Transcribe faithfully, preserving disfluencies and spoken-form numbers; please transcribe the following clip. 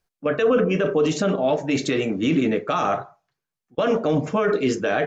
whatever be the position of the steering wheel in a car, one comfort is that